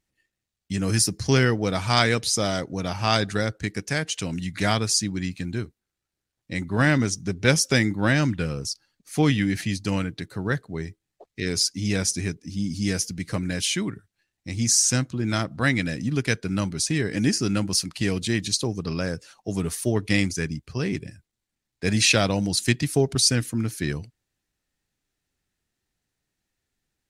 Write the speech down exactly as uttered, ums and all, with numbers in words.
You know, he's a player with a high upside, with a high draft pick attached to him. You got to see what he can do. And Graham is the best thing Graham does for you if he's doing it the correct way is he has to hit, he, he has to become that shooter. And he's simply not bringing that. You look at the numbers here, and these are the numbers from K L J just over the last, over the four games that he played in, that he shot almost fifty-four percent from the field.